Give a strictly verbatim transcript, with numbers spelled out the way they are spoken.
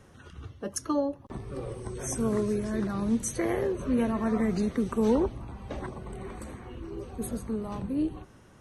Let's go. So we are downstairs. We are all ready to go. This is the lobby.